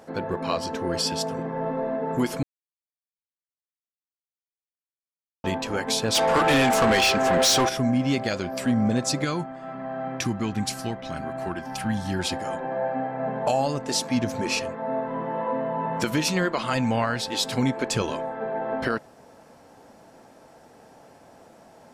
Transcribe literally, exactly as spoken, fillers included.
repository system with to access pertinent information from social media gathered three minutes ago to a building's floor plan recorded three years ago, all at the speed of mission. The visionary behind Mars is Tony Patillo.